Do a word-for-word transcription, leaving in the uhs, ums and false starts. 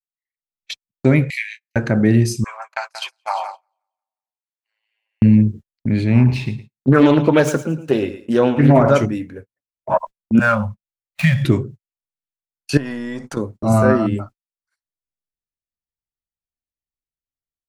Estou em casa, acabei de receber uma carta de trabalho. Hum, gente, Meu nome começa com T e é um livro da Timóteo. Bíblia. Não. Tito. Tito, isso Ah, aí.